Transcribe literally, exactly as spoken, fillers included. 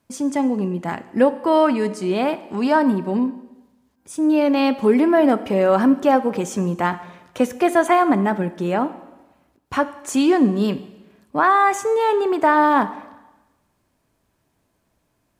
신청곡입니다. 로꼬 유주의 우연히 봄. 신예은의 볼륨을 높여요 함께하고 계십니다. 계속해서 사연 만나볼게요. 박지윤님, 와 신예은님이다.